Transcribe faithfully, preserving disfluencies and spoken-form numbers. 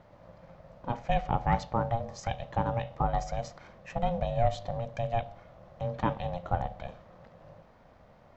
A fifth of responding to say economic policies shouldn't be used to mitigate income inequality.